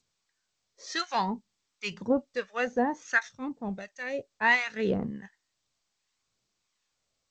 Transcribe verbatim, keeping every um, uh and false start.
Souvent, des groupes de voisins s'affrontent en bataille aérienne.